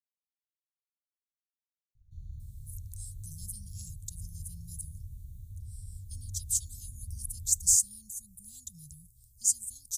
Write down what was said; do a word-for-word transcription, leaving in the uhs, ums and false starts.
The loving act of a loving mother. In Egyptian hieroglyphics, the sign for grandmother is a vulture.